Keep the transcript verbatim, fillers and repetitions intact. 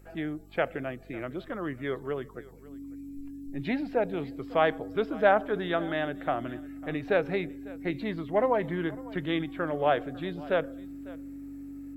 Matthew chapter nineteen. I'm just going to review it really quickly. And Jesus said to his disciples, this is after the young man had come, and he, and he says, hey, hey Jesus, what do I do to, to gain eternal life? And Jesus said,